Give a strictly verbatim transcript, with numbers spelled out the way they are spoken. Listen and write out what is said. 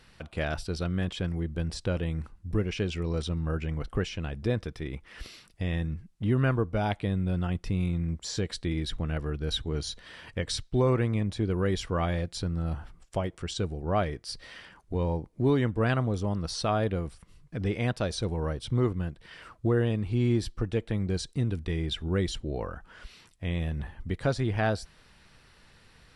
podcast. As I mentioned, we've been studying British Israelism merging with Christian identity. And you remember back in the nineteen sixties, whenever this was exploding into the race riots and the fight for civil rights, well, William Branham was on the side of the anti-civil rights movement, wherein he's predicting this end of days race war. And because he has